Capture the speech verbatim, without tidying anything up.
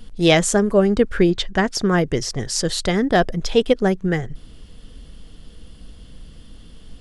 Yes, I'm going to preach. That's my business. So stand up and take it like men.